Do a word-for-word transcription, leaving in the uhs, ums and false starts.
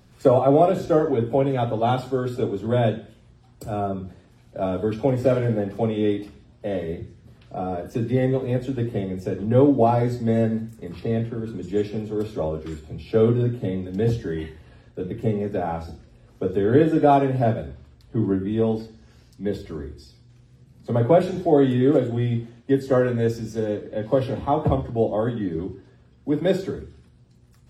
So I want to start with pointing out the last verse that was read, um, uh, verse twenty-seven and then twenty-eight a. Uh, it said, Daniel answered the king and said, no wise men, enchanters, magicians, or astrologers can show to the king the mystery that the king has asked, but there is a God in heaven who reveals mysteries. So my question for you as we get started in this is a, a question of how comfortable are you with mystery?